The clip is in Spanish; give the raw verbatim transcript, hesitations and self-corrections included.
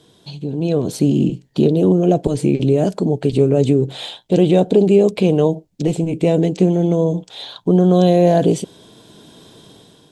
Ay, Dios mío, si tiene uno la posibilidad, como que yo lo ayudo. Pero yo he aprendido que no, definitivamente uno no, uno no debe dar ese